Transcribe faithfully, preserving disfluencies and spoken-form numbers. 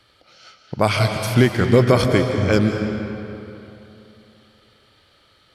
Waar ga ik het flikken? Dat dacht ik. En